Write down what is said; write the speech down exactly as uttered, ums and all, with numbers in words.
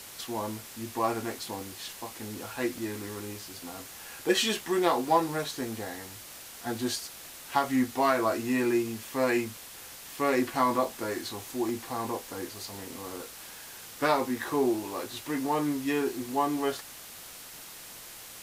one, you buy the next one. It's fucking, I hate yearly releases, man. They should just bring out one wrestling game and just have you buy like yearly thirty pound updates or forty pound updates or something like that. That would be cool. Like, just bring one year, one rest.